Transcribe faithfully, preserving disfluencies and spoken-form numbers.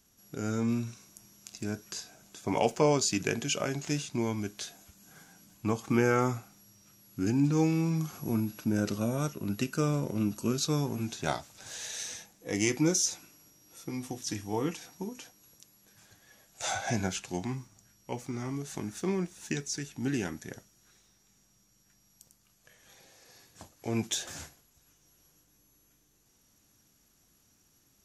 Ähm, die hat vom Aufbau ist identisch eigentlich, nur mit noch mehr Windung und mehr Draht und dicker und größer und ja. Ergebnis fünfundfünfzig Volt, gut. Bei einer Stromaufnahme von fünfundvierzig Milliampere. Und